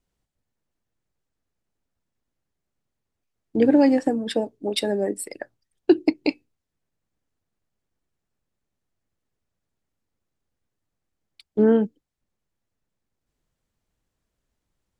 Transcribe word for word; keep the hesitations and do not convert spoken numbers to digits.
Yo creo que yo sé mucho, mucho de medicina. Mm,